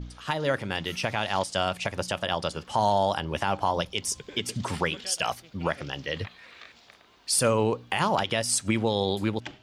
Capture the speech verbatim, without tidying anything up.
highly recommended. Check out Al stuff. Check out the stuff that Al does with Paul and without Paul. Like, it's it's great stuff. Recommended. So, Al, I guess we will we will